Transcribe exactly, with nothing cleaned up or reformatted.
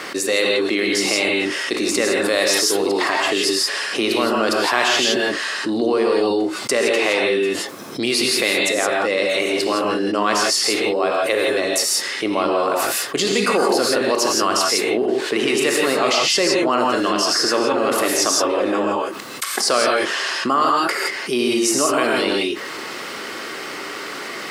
is there with beer in his hand, with his denim vest, with all his patches. He's one of the most passionate, loyal, dedicated music fans out there, and he's one of the nicest people I've ever met in my life. Which is a big call, because I've met lots of nice people, but he is definitely, I should say, one of the nicest, because I was going to offend somebody, I know it. So, Mark is not only